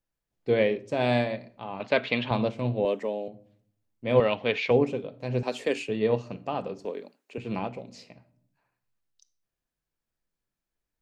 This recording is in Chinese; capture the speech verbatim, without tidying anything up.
对，在啊、在平常的生活中，没有人会收这个，但是它确实也有很大的作用。这是哪种钱？